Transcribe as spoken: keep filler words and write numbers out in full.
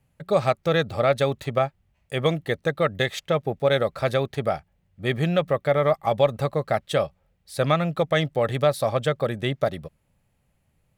ଏକ ହାତରେ ଧରାଯାଉଥିବା ଏବଂ କେତେକ ଡେସ୍କଟପ୍ ଉପରେ ରଖାଯାଉଥିବା ବିଭିନ୍ନ ପ୍ରକାରର ଆବର୍ଦ୍ଧକ କାଚ ସେମାନଙ୍କ ପାଇଁ ପଢ଼ିବା ସହଜ କରିଦେଇପାରିବ ।